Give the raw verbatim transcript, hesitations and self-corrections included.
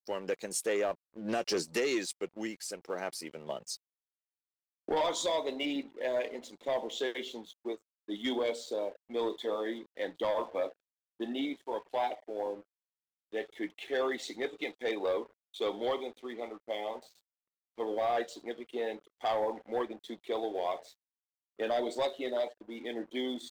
platform that can stay up not just days, but weeks and perhaps even months? Well, I saw the need uh, in some conversations with the U S uh, military and DARPA, the need for a platform that could carry significant payload, so more than three hundred pounds, provide significant power, more than two kilowatts. And I was lucky enough to be introduced